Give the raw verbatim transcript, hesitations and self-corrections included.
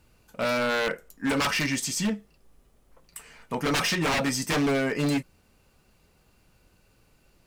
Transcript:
euh, le marché juste ici. Donc le marché, il y aura des items euh, inédits.